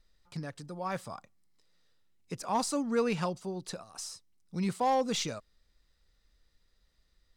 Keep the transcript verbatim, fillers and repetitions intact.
connected to Wi-Fi. It's also really helpful to us when you follow the show.